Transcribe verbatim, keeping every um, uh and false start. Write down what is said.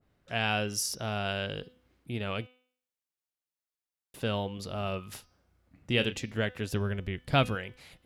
as uh, you know, a films of the other two directors that we're going to be covering.